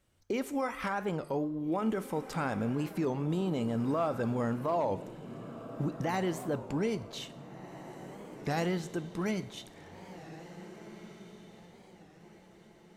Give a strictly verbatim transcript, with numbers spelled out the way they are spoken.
If we're having a wonderful time and we feel meaning and love and we're involved, we, that is the bridge. That is the bridge.